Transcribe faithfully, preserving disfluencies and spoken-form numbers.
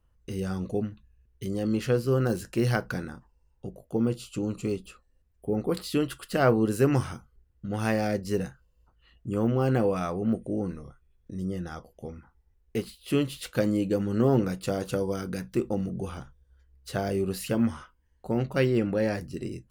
eya nkomo. Enyamaishwa zoona zikehakana okukoma ekicuncu ekyo. Kwonka ekicuncu ku kyaburize muha, muha yagira nyowe omwana waawe omukundwa ninye nakukoma. Ekicuncu kikanyiga munonga kyacwa rwagati omu guha kyayurusya muha, kwonka ye embwa yagira eti